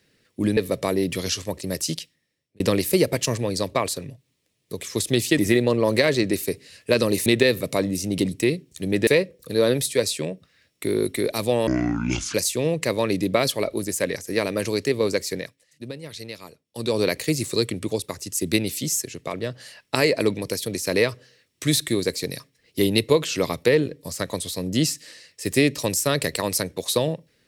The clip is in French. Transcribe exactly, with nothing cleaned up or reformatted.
où le N E F va parler du réchauffement climatique, mais dans les faits, il n'y a pas de changement, ils en parlent seulement. Donc il faut se méfier des éléments de langage et des faits. Là, dans les faits, le MEDEF va parler des inégalités. Le MEDEF, on est dans la même situation qu'avant l'inflation, qu'avant les débats sur la hausse des salaires, c'est-à-dire la majorité va aux actionnaires. De manière générale, en dehors de la crise, il faudrait qu'une plus grosse partie de ces bénéfices, je parle bien, aille à l'augmentation des salaires plus qu'aux actionnaires. Il y a une époque, je le rappelle, en cinquante soixante-dix, c'était trente-cinq à quarante-cinq pour cent